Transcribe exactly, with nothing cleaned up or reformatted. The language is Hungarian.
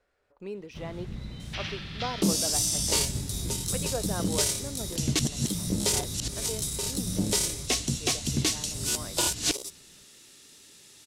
Mind zsenik, akik bárhol bevethetők, vagy igazából nem nagyon értenek semmihez, ezért minden szükséget vizsgálnak majd.